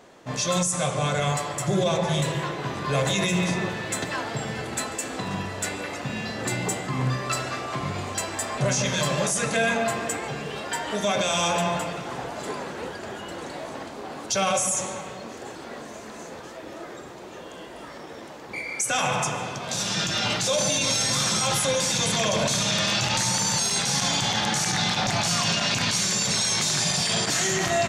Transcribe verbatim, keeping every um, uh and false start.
Śląska para, Bułak i Lawirynt. Prosimy o muzykę. Uwaga! Czas. Start! Doping absolutnie dozwolony.